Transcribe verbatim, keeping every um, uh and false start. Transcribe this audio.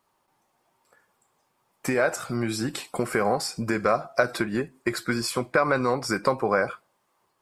Théâtre, musique, conférences, débats, ateliers, expositions permanentes et temporaires.